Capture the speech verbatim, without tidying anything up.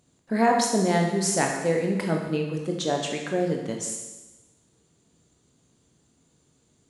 Perhaps the man who sat there in company with the judge regretted this.